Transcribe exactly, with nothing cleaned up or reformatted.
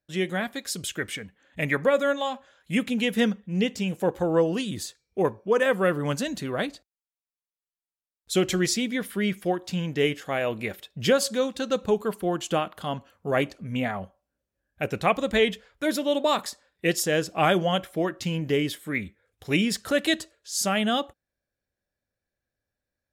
Geographic subscription. And your brother-in-law, you can give him knitting for parolees, or whatever everyone's into, right? So to receive your free fourteen-day trial gift, just go to the poker forge dot com, write meow. At the top of the page, there's a little box. It says, I want fourteen days free. Please click it, sign up,